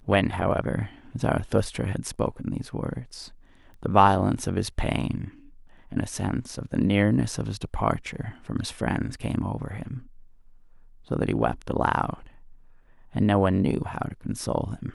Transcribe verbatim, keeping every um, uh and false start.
When, however, Zarathustra had spoken these words, the violence of his pain and a sense of the nearness of his departure from his friends came over him, so that he wept aloud, and no one knew how to console him.